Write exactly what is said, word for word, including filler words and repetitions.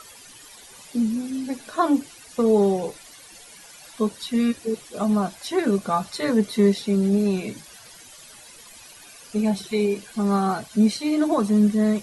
うん、で、関東と中部、あ、まあ、中部か。中部中心に、東かな。西の方全然